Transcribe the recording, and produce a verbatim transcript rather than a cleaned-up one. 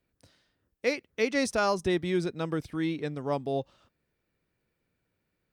A J Styles debuts at number three in the Rumble.